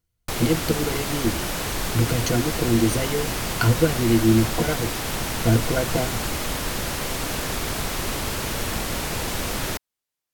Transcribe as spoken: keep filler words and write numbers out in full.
n'ebitongore ebindi bikacwamu kwongyezayo ahu babaire baine kukoraho barikubata